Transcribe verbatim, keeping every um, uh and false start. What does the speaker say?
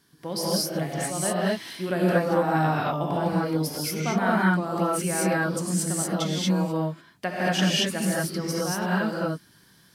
Post v Bratislave. Juraj Jurajová obhájil post župana, koalícia získala väčšinu, tak takmer všetkých zastupiteľstvách.